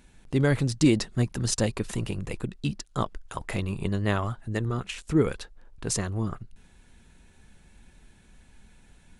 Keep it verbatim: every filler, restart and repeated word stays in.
The Americans did make the mistake of thinking they could eat up El Caney in an hour and then march through it to San Juan.